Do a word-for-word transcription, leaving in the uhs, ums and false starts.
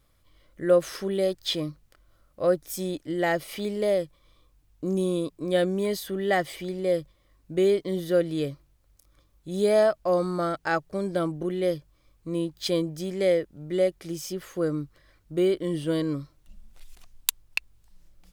Lofulece oti lafile ni nyamie su lafile be nzolie ye oma akundabule ni tiendile blacklist fuem be nzoenu.